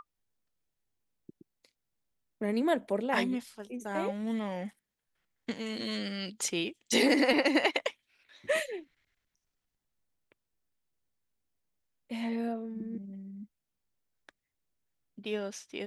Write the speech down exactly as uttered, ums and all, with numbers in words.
Un animal por la Ay, me falta uno. Mm, sí. um, Dios, Dios.